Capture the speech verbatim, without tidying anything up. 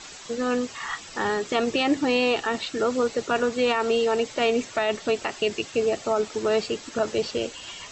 একজন চ্যাম্পিয়ন হয়ে আসলো বলতে পারো যে আমি অনেকটা ইন্সপায়ার্ড হই তাকে দেখে যে এত অল্প বয়সে কীভাবে সে